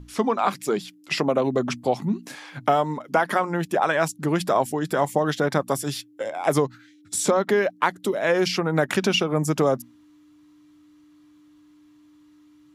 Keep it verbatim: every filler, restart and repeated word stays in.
fünfundachtzig schon mal darüber gesprochen. Ähm, da kamen nämlich die allerersten Gerüchte auf, wo ich dir auch vorgestellt habe, dass ich, äh, also Circle aktuell schon in einer kritischeren Situation